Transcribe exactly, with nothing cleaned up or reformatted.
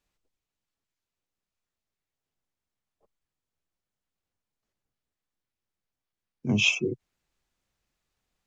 مش